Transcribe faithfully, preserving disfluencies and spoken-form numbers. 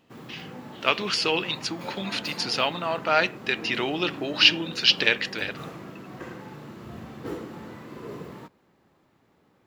Dadurch soll in Zukunft die Zusammenarbeit der Tiroler Hochschulen verstärkt werden.